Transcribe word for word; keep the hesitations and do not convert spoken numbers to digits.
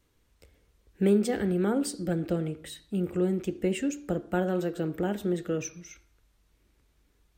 Menja animals bentònics, incloent-hi peixos per part dels exemplars més grossos.